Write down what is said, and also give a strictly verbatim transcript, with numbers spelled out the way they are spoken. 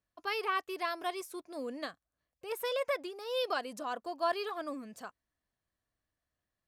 तपाईँ राती राम्ररी सुत्नुहुन्न त्यसैले त दिनैभरि झर्को गरिरहनुहुन्छ।